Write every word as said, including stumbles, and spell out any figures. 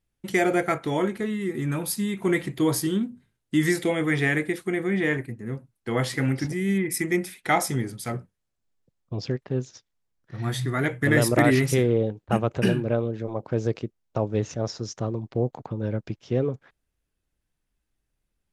que era da católica e, e não se conectou assim e visitou uma evangélica e ficou na evangélica, entendeu? Então acho que é muito Sim, de se identificar assim mesmo, sabe? com certeza. Então acho que vale a Eu pena a lembro, acho experiência. que tava até lembrando de uma coisa que talvez tenha assustado um pouco quando eu era pequeno.